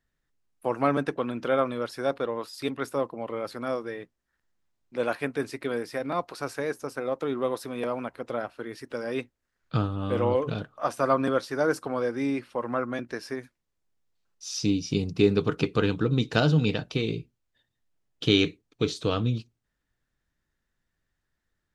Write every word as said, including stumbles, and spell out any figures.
formalmente cuando entré a la universidad, pero siempre he estado como relacionado de, de la gente en sí que me decía, no, pues hace esto, hace el otro, y luego sí me llevaba una que otra feriecita de ahí. Ah, Pero claro. hasta la universidad es como de di formalmente, sí. Sí, sí, entiendo, porque por ejemplo en mi caso, mira que, que pues toda mi